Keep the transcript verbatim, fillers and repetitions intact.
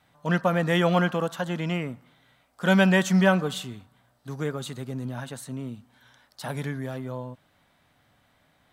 오늘 밤에 내 영혼을 도로 찾으리니 그러면 내 준비한 것이 누구의 것이 되겠느냐 하셨으니 자기를 위하여